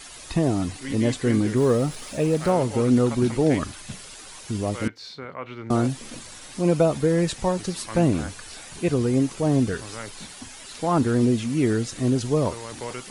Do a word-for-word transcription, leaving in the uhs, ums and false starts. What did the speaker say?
town in Estremadura, a hidalgo nobly born, who, like a son, went about various parts of Spain, Italy, and Flanders, squandering his years and his wealth.